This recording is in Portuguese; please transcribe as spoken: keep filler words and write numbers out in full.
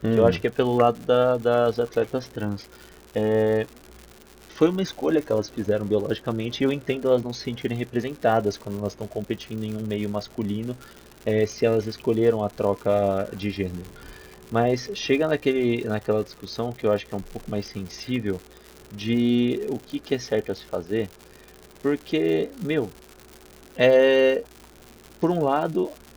Hum. Eu acho que é pelo lado da, das atletas trans. É, foi uma escolha que elas fizeram biologicamente, e eu entendo elas não se sentirem representadas quando elas estão competindo em um meio masculino, é, se elas escolheram a troca de gênero. Mas chega naquele, naquela discussão que eu acho que é um pouco mais sensível, de o que, que é certo a se fazer, porque, meu, é, por um lado,